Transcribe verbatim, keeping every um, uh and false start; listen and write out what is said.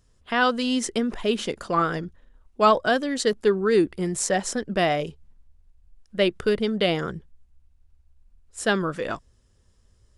How these impatient climb, while others at the root incessant bay. They put him down. Somerville.